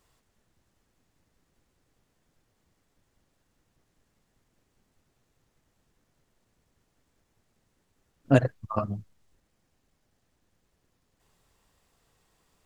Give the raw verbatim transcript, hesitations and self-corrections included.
अरे हाँ।